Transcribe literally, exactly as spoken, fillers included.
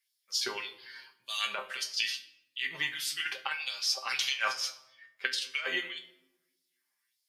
waren da plötzlich irgendwie gefühlt anders. Andreas, kennst du da irgendwie?